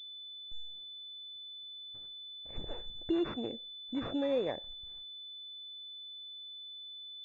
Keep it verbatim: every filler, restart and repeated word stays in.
песни Диснея.